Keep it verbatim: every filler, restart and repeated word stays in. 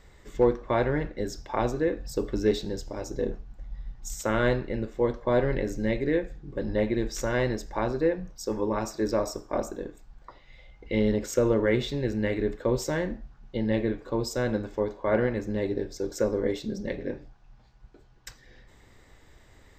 Fourth quadrant is positive, so position is positive. Sign in the fourth quadrant is negative, but negative sign is positive, so velocity is also positive. In acceleration is negative cosine, and negative cosine in the fourth quadrant is negative, so acceleration is negative.